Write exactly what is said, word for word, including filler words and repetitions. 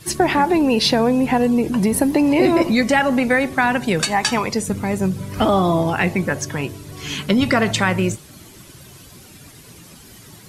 Thanks for having me, showing me how to do something new. Your dad will be very proud of you. Yeah, I can't wait to surprise him. Oh, I think that's great. And you've got to try these.